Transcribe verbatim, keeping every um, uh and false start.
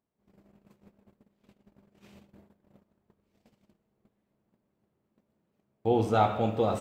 Vou usar a pontuação